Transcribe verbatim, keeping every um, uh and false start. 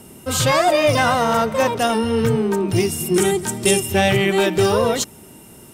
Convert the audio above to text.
शरणागतं विस्मृत्य सर्वदोष